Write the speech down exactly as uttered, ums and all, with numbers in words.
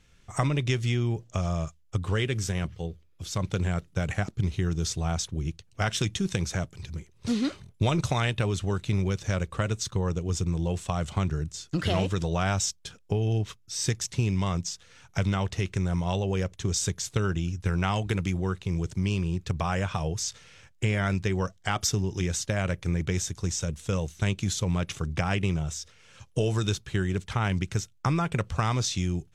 I'm going to give you uh, a great example of something that, that happened here this last week. Actually, two things happened to me. Mm-hmm. One client I was working with had a credit score that was in the low five hundreds. Okay. And over the last, oh, sixteen months, I've now taken them all the way up to a six thirty. They're now going to be working with Mimi to buy a house. And they were absolutely ecstatic. And they basically said, Phil, thank you so much for guiding us over this period of time, because I'm not going to promise you